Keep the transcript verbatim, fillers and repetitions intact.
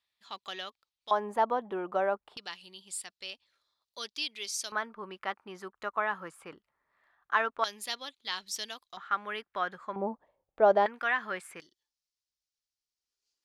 সকলক পঞ্জাৱত দুৰ্গৰক্ষী বাহিনী হিচাপে অতি দৃশ্যমান ভূমিকাত নিযুক্ত কৰা হৈছিল আৰু পঞ্জাৱত লাভজনক অসামৰিক পদসমূহ প্ৰদান কৰা হৈছিল।